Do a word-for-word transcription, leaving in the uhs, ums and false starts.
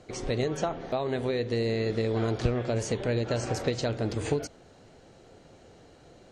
Experiența, au nevoie de, de un antrenor care să-i pregătească special pentru fut.